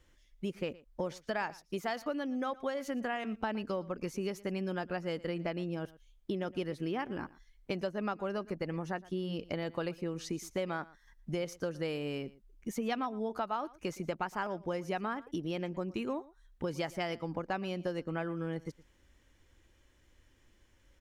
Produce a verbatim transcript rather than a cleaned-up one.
dije, ostras, ¿y sabes cuando no puedes entrar en pánico porque sigues teniendo una clase de treinta niños y no quieres liarla? Entonces me acuerdo que tenemos aquí en el colegio un sistema de estos de... que se llama walkabout, que si te pasa algo puedes llamar y vienen contigo, pues ya sea de comportamiento, de que un alumno necesita